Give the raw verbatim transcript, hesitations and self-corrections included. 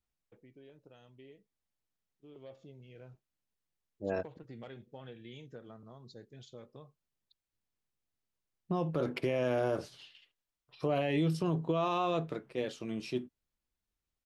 capito di entrambi dove va a finire. Eh. Spostati magari un po' nell'Interland, no? Non ci hai pensato? No, perché cioè io sono qua perché sono in città